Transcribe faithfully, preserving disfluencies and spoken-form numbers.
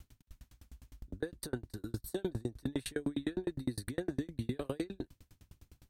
Battent d tamdint n Icawiyen i d-yezgan deg Yiɣil